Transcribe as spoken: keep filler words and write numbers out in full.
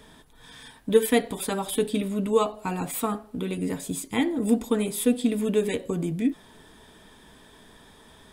De fait, pour savoir ce qu'il vous doit à la fin de l'exercice N, vous prenez ce qu'il vous devait au début,